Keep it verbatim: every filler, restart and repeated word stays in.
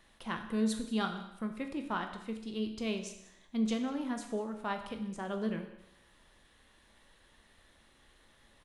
Cat goes with young from fifty-five to fifty-eight days and generally has four or five kittens at a litter.